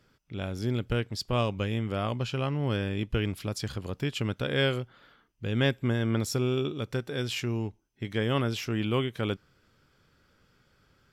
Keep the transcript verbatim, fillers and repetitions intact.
להאזין לפרק מספר ארבעים וארבע שלנו, היפר-אינפלציה חברתית, שמתאר, באמת מנסה לתת איזשהו היגיון, איזשהו לוגיקה.